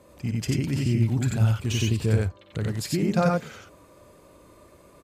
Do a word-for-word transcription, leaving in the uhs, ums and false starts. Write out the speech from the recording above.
Die tägliche Gute-Nacht-Geschichte. Da gibt es jeden Tag